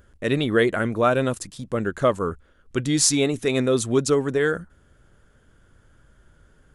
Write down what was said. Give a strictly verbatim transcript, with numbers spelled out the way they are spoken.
At any rate, I'm glad enough to keep under cover. But do you see anything in those woods over there?"